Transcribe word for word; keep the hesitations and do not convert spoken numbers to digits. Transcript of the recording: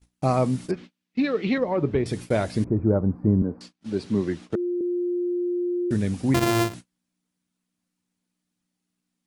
Um, here, here are the basic facts in case you haven't seen this this movie. Named Guido.